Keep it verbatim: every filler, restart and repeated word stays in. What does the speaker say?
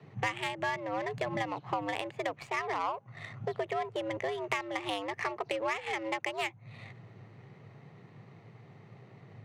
và hai bên nữa. Nói chung là một thùng là em sẽ đục sáu lỗ. Quý cô chú anh chị mình cứ yên tâm là hàng nó không có bị quá hầm đâu cả nhà.